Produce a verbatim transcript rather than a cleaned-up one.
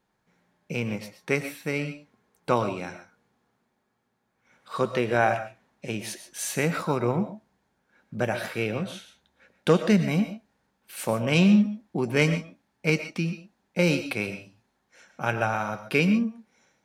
enestesei toia. Jotegar eis se joró, brajeos, totene, fonein uden eti eikei, ala ken